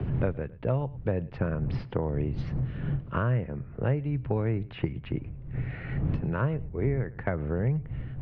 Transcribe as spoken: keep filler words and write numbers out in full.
of adult bedtime stories. I am Ladyboy Gigi. Tonight we are covering